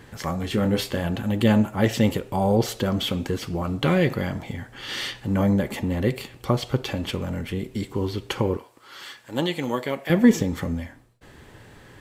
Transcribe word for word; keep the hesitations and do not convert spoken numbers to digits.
as long as you understand. And again, I think it all stems from this one diagram here, and knowing that kinetic plus potential energy equals a total. And then you can work out everything from there.